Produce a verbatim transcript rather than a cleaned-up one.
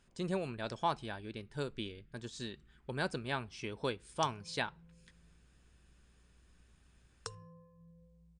今天我们聊的话题啊有点特别，那就是我们要怎么样学会放下。